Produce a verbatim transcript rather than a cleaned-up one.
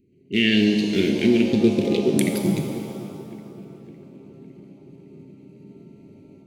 And uh, I'm going to put both of them over my